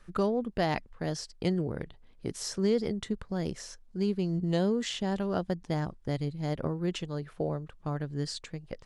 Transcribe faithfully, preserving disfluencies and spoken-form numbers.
gold back pressed inward, it slid into place, leaving no shadow of a doubt that it had originally formed part of this trinket.